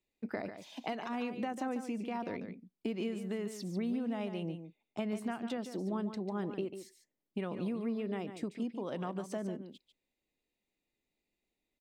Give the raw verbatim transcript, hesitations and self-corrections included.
Okay. And I, that's how I see the gathering. It is this reuniting, and it's not just one to one. It's, you know, you reunite two people and all of a sudden